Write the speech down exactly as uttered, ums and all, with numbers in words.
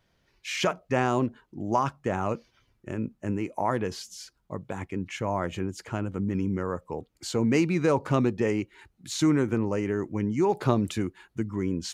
shut down, locked out, and, and the artists are back in charge, and it's kind of a mini miracle. So maybe there'll come a day sooner than later when you'll come to the green